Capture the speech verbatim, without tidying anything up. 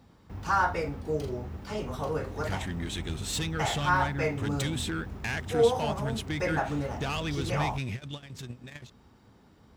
ถ้าเป็นกูถ้าเห็นว่าเขารวยกูก็แต่ง Country music as a singer, songwriter, producer, actress, author, and speaker. Dolly was making headlines in national